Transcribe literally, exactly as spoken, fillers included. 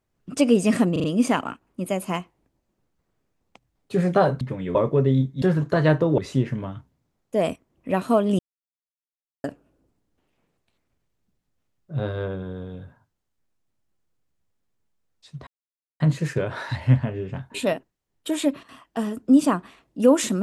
这个已经很明显了，你再猜。就是大一种游玩过的一，就是大家都游戏是吗？对，然后里呃，贪吃蛇还是还是啥？是就是呃，你想有什么？